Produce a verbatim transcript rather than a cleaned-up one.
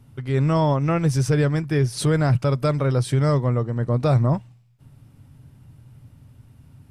Porque no, no necesariamente suena a estar tan relacionado con lo que me contás, ¿no?